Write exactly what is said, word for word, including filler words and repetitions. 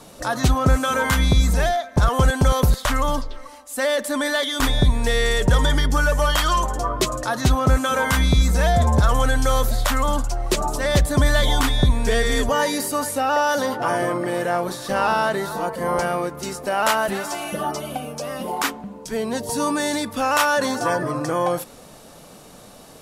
I just wanna know the reason, I wanna know if it's true. Say it to me like you mean it, don't make me pull up on you. I just wanna know the reason, I wanna know if it's true. Say it to me like you mean it. Baby, why you so silent? I admit I was childish, walking around with these thotties. Been to too many parties, let me know if